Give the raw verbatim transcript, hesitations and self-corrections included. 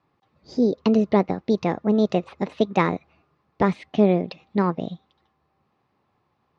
He and his brother Peter were natives of Sigdal, Buskerud, Norway.